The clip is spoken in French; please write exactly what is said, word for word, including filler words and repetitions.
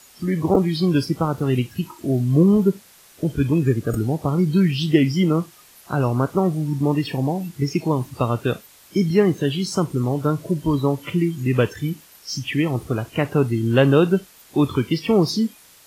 plus grande usine de séparateurs électriques au monde. On peut donc véritablement parler de giga-usine. Hein. Alors maintenant, vous vous demandez sûrement, mais c'est quoi un séparateur? Eh bien, il s'agit simplement d'un composant clé des batteries, situé entre la cathode et l'anode. Autre question aussi,